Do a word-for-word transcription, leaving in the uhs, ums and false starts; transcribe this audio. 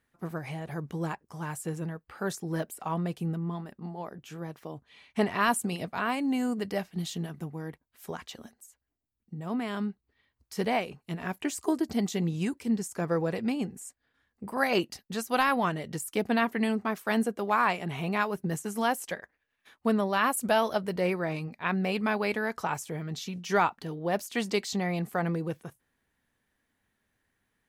of her head, her black glasses and her pursed lips all making the moment more dreadful, and asked me if I knew the definition of the word flatulence. No, ma'am. Today, in after-school detention, you can discover what it means. Great, just what I wanted, to skip an afternoon with my friends at the Y and hang out with Missus Lester. When the last bell of the day rang, I made my way to her classroom, and she dropped a Webster's Dictionary in front of me with the